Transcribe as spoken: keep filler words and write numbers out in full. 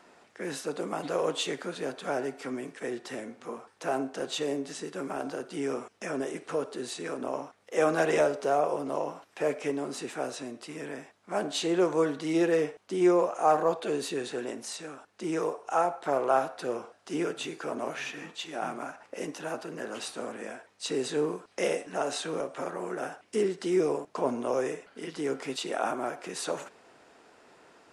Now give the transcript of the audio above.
Questa domanda oggi è così attuale come in quel tempo. Tanta gente si domanda: Dio è una ipotesi o no? È una realtà o no? Perché non si fa sentire? Vangelo vuol dire Dio ha rotto il suo silenzio, Dio ha parlato, Dio ci conosce, ci ama, è entrato nella storia. Gesù è la sua parola, il Dio con noi, il Dio che ci ama, che soffre.